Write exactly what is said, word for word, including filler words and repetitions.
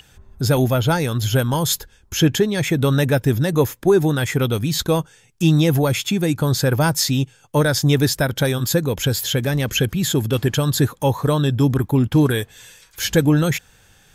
zauważając, że most przyczynia się do negatywnego wpływu na środowisko i niewłaściwej konserwacji oraz niewystarczającego przestrzegania przepisów dotyczących ochrony dóbr kultury, w szczególności